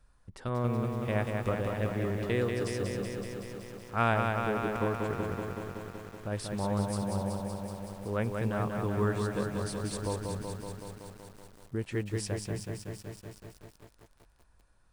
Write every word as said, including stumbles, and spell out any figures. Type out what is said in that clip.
Tongue hath but a heavier tale to say. I, though the torturer, thy small and small, lengthen out the words that must be spoken. Richard the Second.